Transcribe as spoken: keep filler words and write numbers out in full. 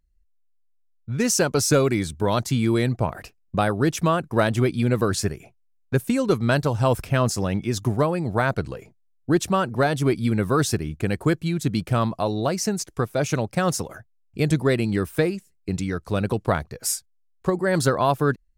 This episode is brought to you in part by Richmont Graduate University. The field of mental health counseling is growing rapidly. Richmont Graduate University can equip you to become a licensed professional counselor, integrating your faith into your clinical practice. Programs are offered